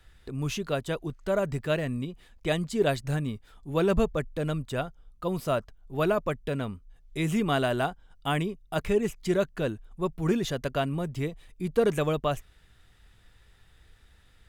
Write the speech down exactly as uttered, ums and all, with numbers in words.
मुशिकाच्या उत्तराधिकाऱ्यांनी त्यांची राजधानी वलभपट्टनमच्या कंसात वलापट्टनम, एझिमालाला आणि अखेरीस चिरक्कल व पुढील शतकांमध्ये इतर जवळपास